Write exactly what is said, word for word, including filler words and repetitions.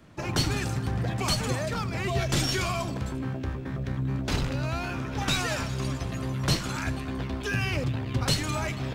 Take this! Come here, you go! How do you like